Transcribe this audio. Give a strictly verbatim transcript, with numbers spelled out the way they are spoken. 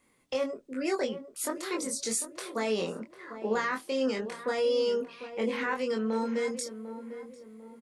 And really, sometimes it's just playing, laughing and playing and having a moment